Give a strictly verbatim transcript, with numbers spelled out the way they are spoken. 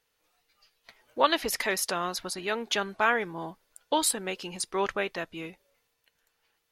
One of his co-stars was a young John Barrymore, also making his Broadway debut.